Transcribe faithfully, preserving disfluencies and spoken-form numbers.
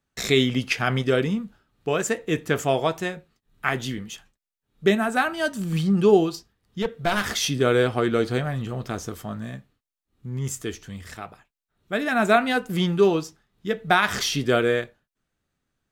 خیلی کمی داریم باعث اتفاقات عجیبی میشن. به نظر میاد ویندوز یه بخشی داره، هایلایت های من اینجا متاسفانه نیستش تو این خبر، ولی به نظر میاد ویندوز یه بخشی داره